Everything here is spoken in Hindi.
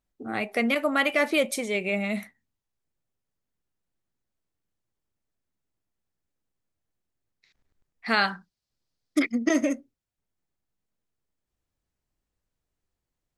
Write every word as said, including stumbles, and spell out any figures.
हाँ, कन्याकुमारी काफी अच्छी जगह है। हाँ।